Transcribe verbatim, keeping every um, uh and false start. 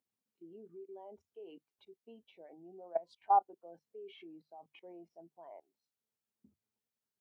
He re-landscaped to feature numerous tropical species of trees and plants.